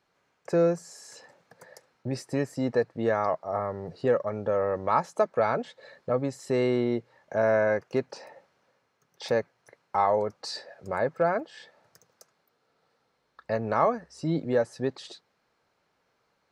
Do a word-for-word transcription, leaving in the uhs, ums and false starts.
Thus, we still see that we are um, here on the master branch. Now we say uh, git check out my branch, and now see we are switched